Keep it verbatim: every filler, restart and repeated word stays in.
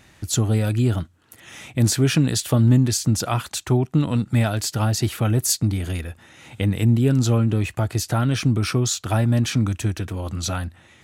zu reagieren. Inzwischen ist von mindestens acht Toten und mehr als dreißig Verletzten die Rede. In Indien sollen durch pakistanischen Beschuss drei Menschen getötet worden sein.